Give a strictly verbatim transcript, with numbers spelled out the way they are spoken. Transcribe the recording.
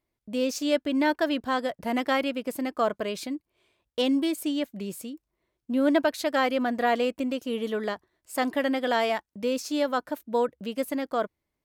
ദേശീയ പിന്നാക്ക വിഭാഗ ധനകാര്യ വികസന corporation (N B C F D C), ന്യൂനപക്ഷകാര്യ മന്ത്രാലയത്തിന്റെ കീഴിലുള്ള സംഘടനകളായ ദേശീയ വഖഫ് ബോർഡ് വികസന കോർപ്പറേഷൻ